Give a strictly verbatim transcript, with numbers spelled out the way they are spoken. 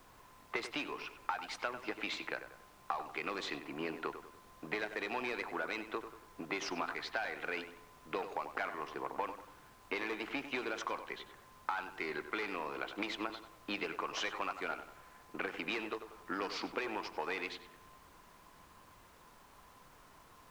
Testigos a distancia física, aunque no de sentimiento, de la ceremonia de juramento de Su Majestad el Rey, don Juan Carlos de Borbón, en el edificio de las Cortes, ante el Pleno de las mismas y del Consejo Nacional, recibiendo los supremos poderes